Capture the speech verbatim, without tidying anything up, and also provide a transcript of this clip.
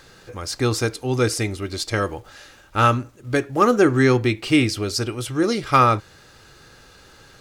my skill sets, all those things were just terrible. Um, but one of the real big keys was that it was really hard